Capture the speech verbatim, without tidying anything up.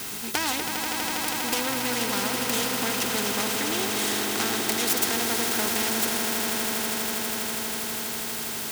But they were really well. They worked really well for me. Um, and there's a ton of other programs